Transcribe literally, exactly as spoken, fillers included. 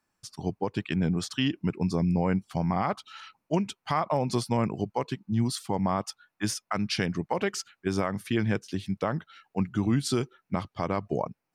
Robotik in der Industrie mit unserem neuen Format. Und Partner unseres neuen Robotik-News-Formats ist Unchained Robotics. Wir sagen vielen herzlichen Dank und Grüße nach Paderborn.